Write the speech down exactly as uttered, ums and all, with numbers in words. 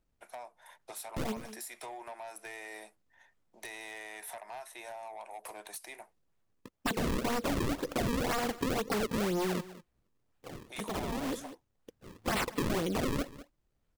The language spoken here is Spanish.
mercado. Entonces a lo mejor necesito uno más de, de farmacia o algo por el estilo. ¿Y cómo es eso?